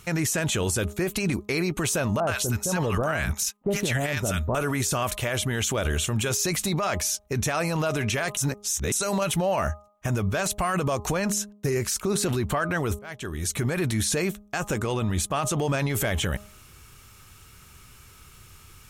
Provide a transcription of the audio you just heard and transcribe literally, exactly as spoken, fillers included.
and essentials at fifty to eighty percent less than similar brands. Get your hands on buttery soft cashmere sweaters from just sixty bucks, Italian leather jackets, and so much more. And the best part about Quince, they exclusively partner with factories committed to safe, ethical, and responsible manufacturing.